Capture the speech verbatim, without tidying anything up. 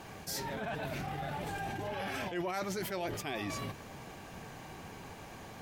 How does it feel like Taze?